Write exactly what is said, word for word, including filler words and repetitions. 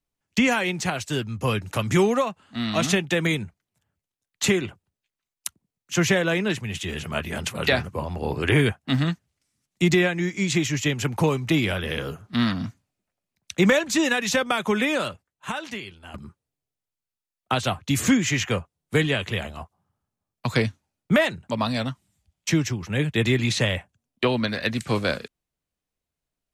De har indtastet dem på en computer mm-hmm. og sendt dem ind til Social- og Indrigsministeriet, som er de ansvarshavende ja. på området, ikke? Mm-hmm. I det her nye I C-system, som K M D har lavet. Mm. I mellemtiden har de så makuleret halvdelen af dem. Altså, de fysiske vælgererklæringer. Okay. Men... Hvor mange er der? tyve tusind, ikke? Det er det, jeg lige sagde. Jo, men er de på hver...